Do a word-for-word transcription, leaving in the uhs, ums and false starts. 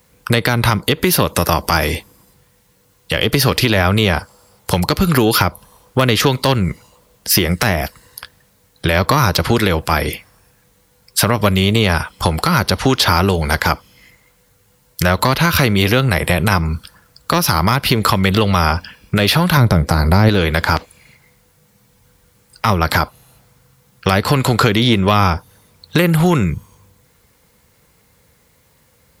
ในการทำเอพิโซดต่อๆไปอย่างเอพิโซดที่แล้วเนี่ยผมก็เพิ่งรู้ครับว่าในช่วงต้นเสียงแตกแล้วก็อาจจะพูดเร็วไปสำหรับวันนี้เนี่ยผมก็อาจจะพูดช้าลงนะครับแล้วก็ถ้าใครมีเรื่องไหนแนะนำก็สามารถพิมพ์คอมเมนต์ลงมาในช่องทางต่างๆได้เลยนะครับเอาล่ะครับหลายคนคงเคยได้ยินว่าเล่นหุ้น